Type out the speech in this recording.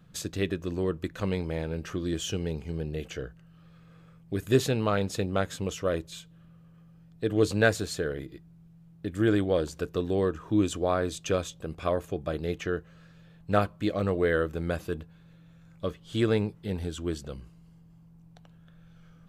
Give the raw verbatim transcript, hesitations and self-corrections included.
necessitated the Lord becoming man and truly assuming human nature. With this in mind, Saint Maximus writes, "It was necessary, it really was, that the Lord, who is wise, just, and powerful by nature, not be unaware of the method of healing in his wisdom."